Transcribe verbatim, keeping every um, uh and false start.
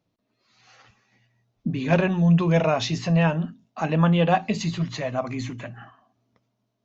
Bigarren Mundu Gerra hasi zenean, Alemaniara ez itzultzea erabaki zuten.